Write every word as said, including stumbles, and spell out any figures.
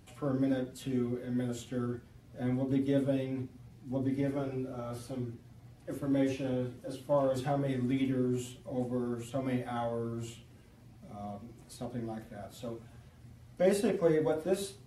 per minute to administer, and we'll be giving we'll be given uh, some information as far as how many liters over so many hours, um, something like that. So basically, what this